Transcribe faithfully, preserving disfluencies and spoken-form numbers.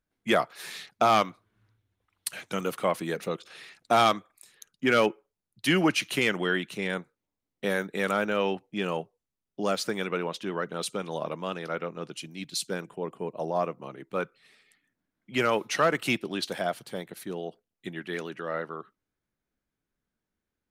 Yeah. Um, not enough coffee yet, folks. Um, you know, do what you can where you can. And, and I know, you know, last thing anybody wants to do right now is spend a lot of money. And I don't know that you need to spend, quote unquote, a lot of money, but, you know, try to keep at least a half a tank of fuel in your daily driver